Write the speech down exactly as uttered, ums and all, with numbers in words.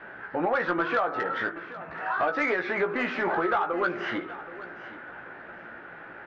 我们为什么需要解释？啊，这个也是一个必须回答的问题。